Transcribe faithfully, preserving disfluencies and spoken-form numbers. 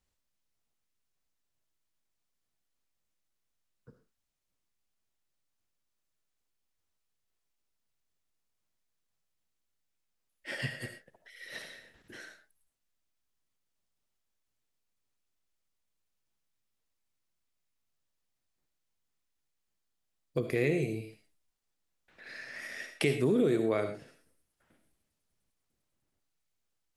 Ok. Qué duro igual.